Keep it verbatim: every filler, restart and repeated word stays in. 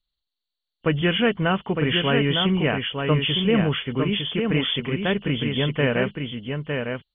Поддержать Навку пришла ее семья, в том числе муж фигуристки, пресс-секретарь президента РФ.